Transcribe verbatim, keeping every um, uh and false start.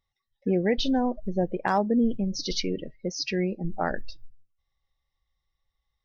The original is at the Albany Institute of History and Art.